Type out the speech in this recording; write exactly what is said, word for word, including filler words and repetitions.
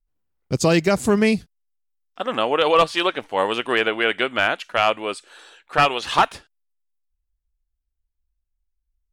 That's all you got for me? I don't know. What what else are you looking for? It was a we had a, we had a good match. Crowd was crowd was hot.